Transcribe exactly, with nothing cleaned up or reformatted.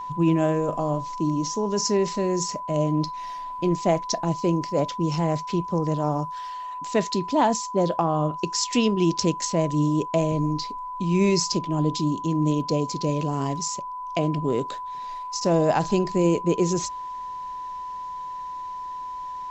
We know of the Silver Surfers, and in fact, I think that we have people that are fifty plus that are extremely tech savvy and use technology in their day-to-day lives and work. So I think there there is a